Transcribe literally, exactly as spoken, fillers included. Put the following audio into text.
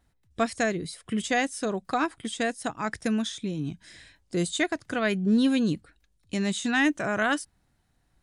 Повторюсь, включается рука, включаются акты мышления. То есть человек открывает дневник и начинает раз